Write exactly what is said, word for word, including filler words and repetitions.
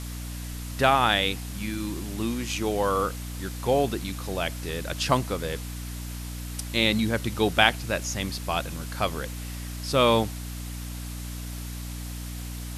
die, you lose your your gold that you collected, a chunk of it, and you have to go back to that same spot and recover it. So